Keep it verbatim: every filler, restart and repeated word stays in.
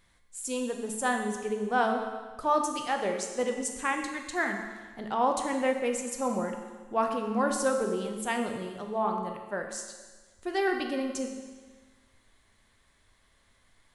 Seeing that the sun was getting low, called to the others that it was time to return, and all turned their faces homeward, walking more soberly and silently along than at first, for they were beginning to